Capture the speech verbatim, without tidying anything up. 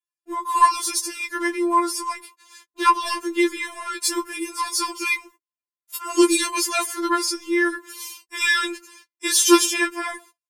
We'll call this a steak, or maybe you want us to, like, double up and give you uh, two opinions on something. I'm looking at what's left for the rest of the year, and it's just jam-packed.